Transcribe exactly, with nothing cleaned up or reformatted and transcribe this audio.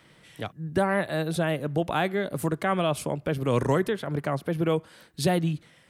Ja. Daar uh, zei Bob Iger voor de camera's van persbureau Reuters, Amerikaans persbureau, zei hij...